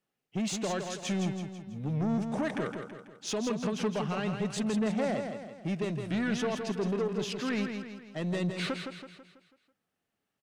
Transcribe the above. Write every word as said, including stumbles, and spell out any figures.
he starts to move quicker. Someone comes from behind, hits him in the head. He then veers off to the middle of the street and then trips.